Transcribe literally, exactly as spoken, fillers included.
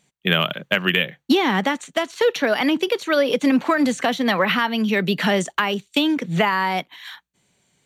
you know, every day. Yeah, that's that's so true. And I think it's really, it's an important discussion that we're having here, because I think that